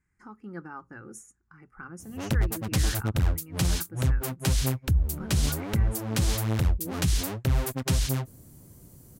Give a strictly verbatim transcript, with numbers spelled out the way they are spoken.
talking about those, I promise and assure you here the upcoming in episodes. But I want to ask you, what